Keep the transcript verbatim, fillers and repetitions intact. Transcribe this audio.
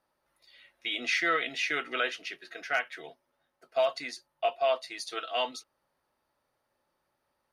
The insurer-insured relationship is contractual; the parties are parties to an arm's